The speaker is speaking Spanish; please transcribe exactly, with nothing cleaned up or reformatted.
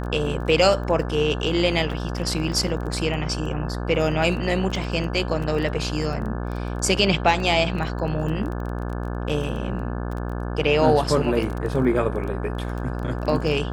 eh, pero porque él en el registro civil se lo pusieron así, digamos. Pero no hay, no hay mucha gente con doble apellido. En, sé que en España es más común, eh, creo, no, o asumo ley, que... Es obligado por ley, de hecho. Ok,